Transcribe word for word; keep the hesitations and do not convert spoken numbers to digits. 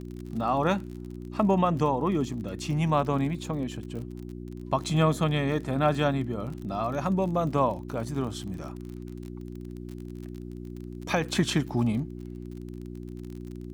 나얼의 한 번만 더로 이어집니다. 지니 마더님이 청해 주셨죠. 박진영 선예의 대낮이 한 이별, 나얼의 한 번만 더까지 들었습니다. 팔칠칠구 님